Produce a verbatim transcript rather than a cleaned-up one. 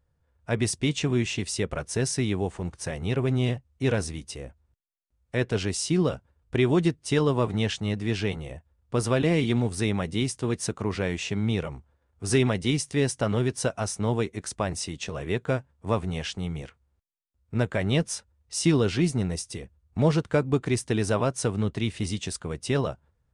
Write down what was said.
обеспечивающей все процессы его функционирования и развития. Эта же сила приводит тело во внешнее движение, позволяя ему взаимодействовать с окружающим миром. Взаимодействие становится основой экспансии человека во внешний мир. Наконец, сила жизненности может как бы кристаллизоваться внутри физического тела,